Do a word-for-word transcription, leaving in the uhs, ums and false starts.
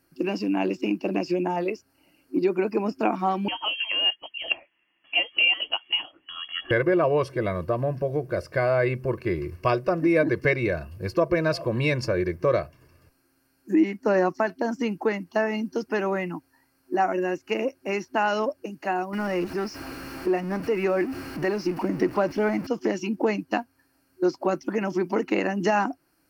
nacionales e internacionales, y yo creo que hemos trabajado muy... Observe la voz, que la notamos un poco cascada ahí porque faltan días de feria. Esto apenas comienza, directora. Sí, todavía faltan cincuenta eventos, pero bueno, la verdad es que he estado en cada uno de ellos. El año anterior, de los cincuenta y cuatro eventos, fui a cincuenta. Los cuatro que no fui porque eran ya